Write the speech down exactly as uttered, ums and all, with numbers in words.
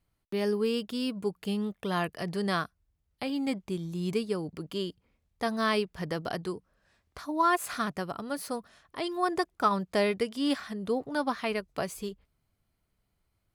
ꯔꯦꯜꯋꯦꯒꯤ booking clerk ꯑꯗꯨꯅ ꯑꯩꯅ ꯗꯤꯜꯂꯤꯗ ꯌꯧꯕꯒꯤ ꯇꯉꯥꯏꯐꯗꯕ ꯑꯗꯨ ꯊꯧꯋꯥ ꯁꯥꯗꯕ ꯑꯃꯁꯨꯡ ꯑꯩꯉꯣꯟꯗ ꯀꯥꯎꯟꯇꯔꯗꯒꯤ ꯍꯟꯗꯣꯛꯅꯕ ꯍꯥꯏꯔꯛꯄ ꯑꯁꯤ